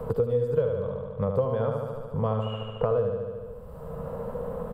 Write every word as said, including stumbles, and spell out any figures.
To nie jest drewno, natomiast masz talenty.